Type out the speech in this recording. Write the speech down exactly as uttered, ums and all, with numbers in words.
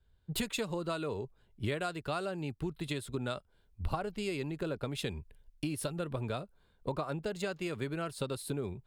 అధ్యక్ష హోదాలో ఏడాది కాలాన్ని పూర్తి చేసుకున్న భారతీయ ఎన్నికల కమిషన్ ఈ సందర్భంగా ఒక అంతర్జాతీయ వెబినార్ సదస్సును